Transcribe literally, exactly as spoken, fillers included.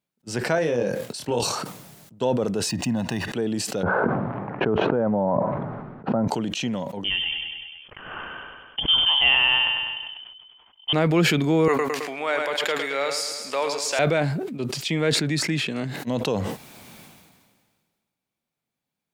Zakaj je sploh dober, da si ti na teh playlistah, če odštejemo tam količino? Najboljši odgovor po moje je pač, kaj bi ga jaz dal za sebe, da te čim več ljudi sliši, ne? No to.